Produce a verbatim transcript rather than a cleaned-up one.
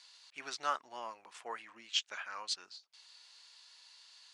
He was not long before he reached the houses.